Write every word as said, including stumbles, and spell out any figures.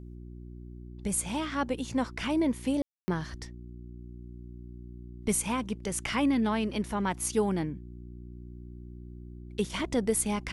Bisher habe ich noch keinen Fehler gemacht. Bisher gibt es keine neuen Informationen. Ich hatte bisher